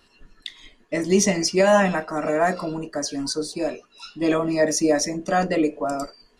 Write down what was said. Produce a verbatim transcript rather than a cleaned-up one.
Es licenciada en la carrera de Comunicación Social de la Universidad Central del Ecuador.